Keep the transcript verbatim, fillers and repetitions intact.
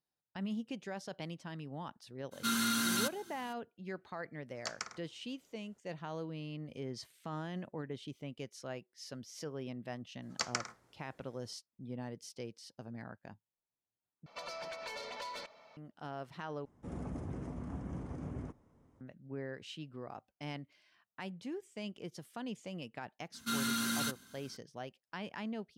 I mean, he could dress up anytime he wants, really. What about your partner there? Does she think that Halloween is fun, or does she think it's like some silly invention of capitalist United States of America? Of Halloween, where she grew up. And I do think it's a funny thing. It got exported to other places. Like I, I know people